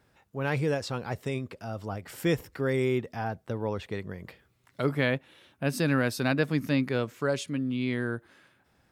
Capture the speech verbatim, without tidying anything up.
When I hear that song, I think of like fifth grade at the roller skating rink. Okay, that's interesting. I definitely think of freshman year